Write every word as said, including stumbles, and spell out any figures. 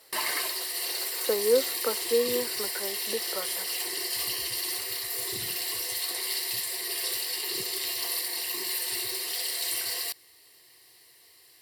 Союз спасения смотреть бесплатно.